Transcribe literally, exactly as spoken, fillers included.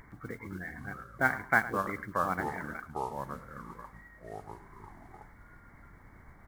Put it in there. That, that in fact will be a compiler error.